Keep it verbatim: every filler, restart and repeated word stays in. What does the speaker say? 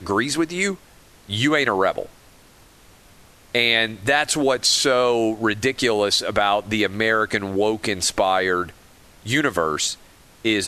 agrees with you, you ain't a rebel. And that's what's so ridiculous about the American woke-inspired universe is